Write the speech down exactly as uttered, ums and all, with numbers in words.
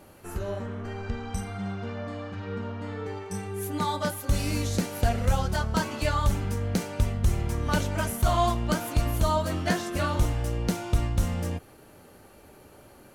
сон. Снова слышится родоподъем, марш-бросок под свинцовым дождем.